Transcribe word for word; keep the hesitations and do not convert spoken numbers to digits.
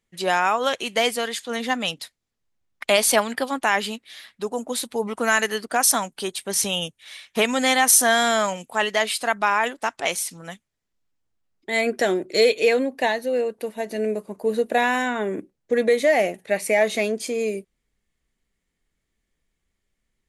de aula e dez horas de planejamento. Essa é a única vantagem do concurso público na área da educação, porque, tipo assim, remuneração, qualidade de trabalho, tá péssimo, né? É, então, e- eu, no caso, eu tô fazendo meu concurso para o I B G E, para ser agente